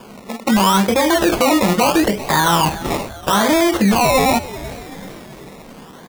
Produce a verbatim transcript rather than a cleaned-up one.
나한테 생각이 좋은 방법이겠다. 나는 근데